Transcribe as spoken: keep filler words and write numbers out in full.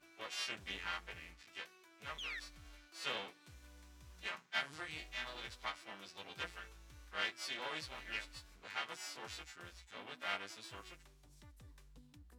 what should be happening to get numbers. So, you know, every analytics platform is a little different, right? So you always want your, have a source of truth, go with that as a source of truth.